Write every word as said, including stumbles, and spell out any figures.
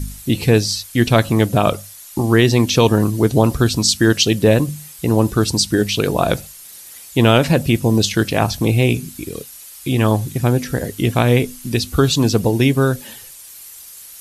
because you're talking about raising children with one person spiritually dead and one person spiritually alive. You know, I've had people in this church ask me, hey, you know, if I'm a tra- if I this person is a believer,